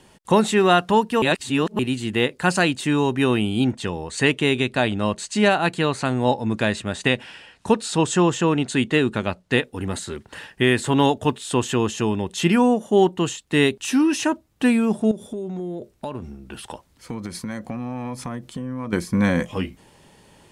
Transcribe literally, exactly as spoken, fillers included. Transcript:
今週は東京薬師予定理事で葛西中央病院院長整形外科医の土屋昭夫さんをお迎えしまして、骨粗しょう症について伺っております。えー、その骨粗しょう症の治療法として注射っていう方法もあるんですか？そうですね、この最近はですね、はい、